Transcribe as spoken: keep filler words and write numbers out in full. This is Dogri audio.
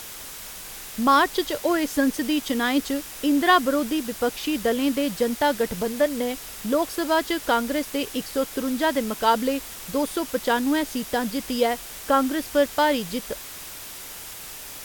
मार्च च होए संसदी चुनाएं च इंदिरा बरोधी विपक्षी दलें दे जनता गठबंधन ने लोकसभा च कांग्रेस दे इक सौ त्रुंजा दे मकाबले दो सौ पचानुए सीटां जित्तियै कांग्रेस पर भारी जित्त